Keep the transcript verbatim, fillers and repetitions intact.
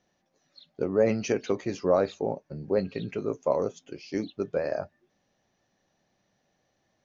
The ranger took his rifle and went into the forest to shoot the bear.